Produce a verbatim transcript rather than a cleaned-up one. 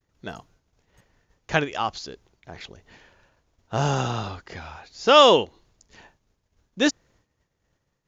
No. Kind of the opposite, actually. Oh, God. So, this